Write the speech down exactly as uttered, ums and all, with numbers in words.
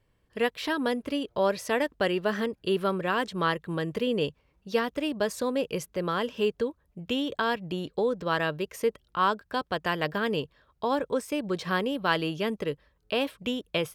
रक्षा मंत्री और सड़क परिवहन एवं राजमार्ग मंत्री ने यात्री बसों में इस्तेमाल हेतु डी आर डी ओ द्वारा विकसित आग का पता लगाने और उसे बुझाने वाले यंत्र एफ़ डी एस